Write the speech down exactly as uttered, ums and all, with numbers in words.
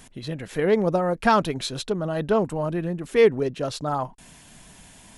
He's interfering with our accounting system, and I don't want it interfered with just now.